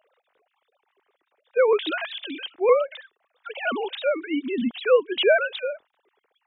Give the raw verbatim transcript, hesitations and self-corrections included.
There was accident at work. I can also be nearly killed the janitor.